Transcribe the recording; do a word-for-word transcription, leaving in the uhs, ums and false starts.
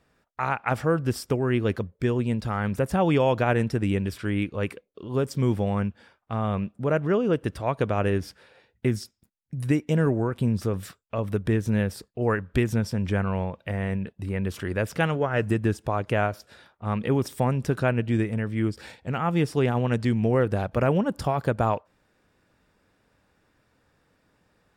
I, I've heard this story like a billion times. That's how we all got into the industry. Like, let's move on. Um, what I'd really like to talk about is is the inner workings of of the business or business in general and the industry. That's kind of why I did this podcast. Um, it was fun to kind of do the interviews, and obviously I want to do more of that, but I want to talk about